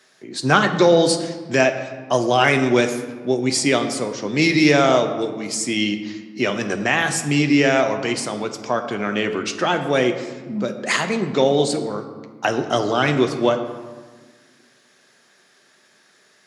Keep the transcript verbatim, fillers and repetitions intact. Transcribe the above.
Not goals that align with what we see on social media, what we see, you know, in the mass media, or based on what's parked in our neighbor's driveway, but having goals that were aligned with what